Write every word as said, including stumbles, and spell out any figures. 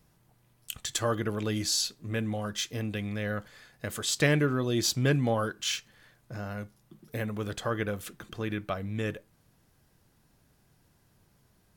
to target a release mid-March ending there. And for standard release, mid-March, uh, and with a target of completed by mid